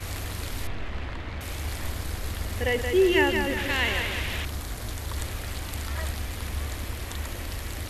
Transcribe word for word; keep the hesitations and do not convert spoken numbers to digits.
Россия отдыхает.